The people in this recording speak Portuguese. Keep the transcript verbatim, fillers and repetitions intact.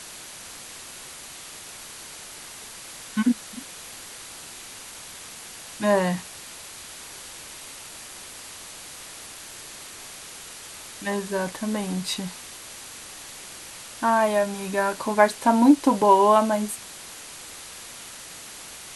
Hum, É, exatamente. Ai, amiga, a conversa tá muito boa, mas